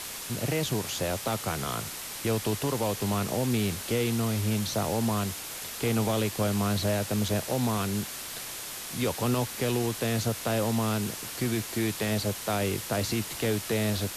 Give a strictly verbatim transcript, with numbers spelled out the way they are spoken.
resursseja takanaan. Joutuu turvautumaan omiin keinoihinsa, omaan keinovalikoimaansa ja tämmöiseen omaan joko nokkeluuteensa tai omaan kyvykkyyteensä tai, tai sitkeyteensä